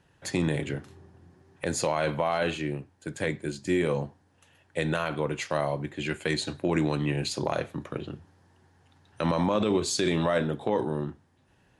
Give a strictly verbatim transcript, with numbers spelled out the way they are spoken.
teenager. And so I advise you to take this deal and not go to trial because you're facing forty-one years to life in prison. And my mother was sitting right in the courtroom,